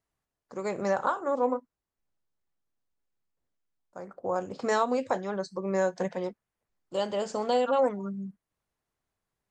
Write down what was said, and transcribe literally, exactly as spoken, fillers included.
Creo que me da. Ah, no, Roma. Tal cual. Es que me daba muy español, no sé por qué me daba tan español. Durante la Segunda Guerra Mundial.